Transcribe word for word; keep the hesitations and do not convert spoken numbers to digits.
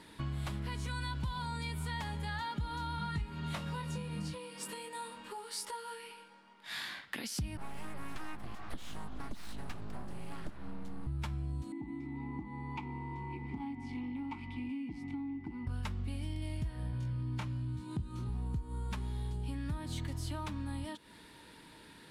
Хочу наполниться тобой, в квартире чистой, но пустой. Красивая душа повсюду я. И платья легкие из тонкого белья, и ночка темная.